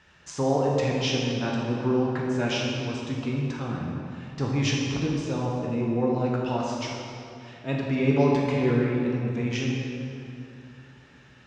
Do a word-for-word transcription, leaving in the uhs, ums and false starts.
Sole intention that liberal concession was to gain time till he should put himself in a warlike posture, and be able to carry an invasion